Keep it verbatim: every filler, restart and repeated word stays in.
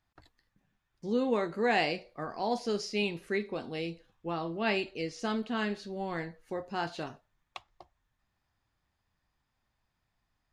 Blue or grey are also seen frequently, while white is sometimes worn for Pascha.